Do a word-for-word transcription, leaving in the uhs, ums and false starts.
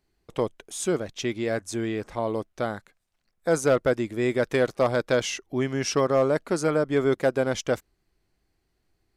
szövetségi edzőjét hallották. Ezzel pedig véget ért a hetes, új műsorral legközelebb jövő kedden este